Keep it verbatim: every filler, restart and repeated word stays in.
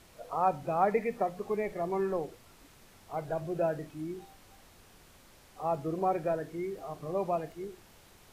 ఆ దాడికి తట్టుకునే క్రమంలో ఆ డబ్బు దాడికి, ఆ దుర్మార్గాలకి, ఆ ప్రలోభాలకి